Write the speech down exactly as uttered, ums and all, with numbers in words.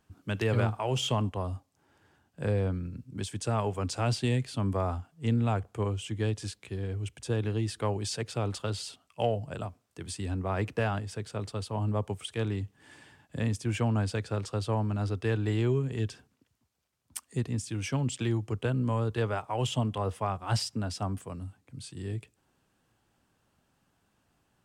Men det at jo. være afsondret. Øhm, hvis vi tager Ovantasi, ikke, som var indlagt på psykiatrisk øh, hospital i Risskov i seksoghalvtreds år, eller det vil sige, han var ikke der i seksoghalvtreds år, han var på forskellige øh, institutioner i seksoghalvtreds år, men altså det at leve et, et institutionsliv på den måde, det at være afsondret fra resten af samfundet, kan man sige, ikke?